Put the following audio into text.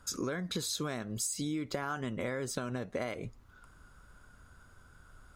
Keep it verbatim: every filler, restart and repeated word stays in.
Learn to swim. See you down in Arizona Bay.